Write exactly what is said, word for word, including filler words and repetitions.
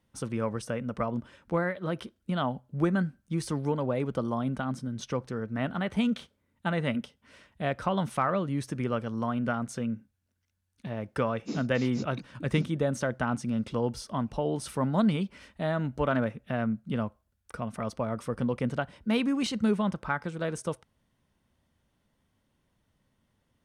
massively overstating the problem, where, like, you know, women used to run away with the line dancing instructor of men. And I think, and I think, uh, Colin Farrell used to be like a line dancing uh, guy, and then he, I, I think he then started dancing in clubs on poles for money. Um, but anyway, um, you know, Colin Farrell's biographer can look into that. Maybe we should move on to Packers related stuff.